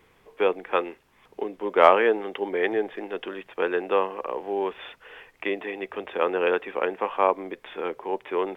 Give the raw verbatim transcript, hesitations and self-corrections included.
werden kann. Und Bulgarien und Rumänien sind natürlich zwei Länder, wo es Gentechnikkonzerne relativ einfach haben, mit Korruption